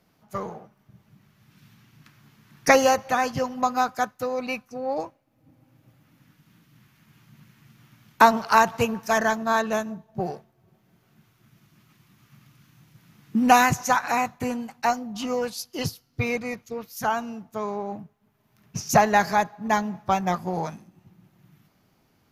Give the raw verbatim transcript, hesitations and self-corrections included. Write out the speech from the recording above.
to. Kaya tayong mga Katoliko, ang ating karangalan po, nasa atin ang Diyos Espiritu Santo sa lahat ng panahon.